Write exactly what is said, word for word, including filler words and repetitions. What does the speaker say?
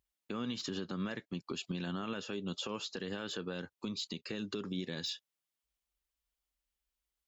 Joonistused on märkmik, mille on alles hoidnud Soosteri hea sõber, kunstnik Heldur Vires.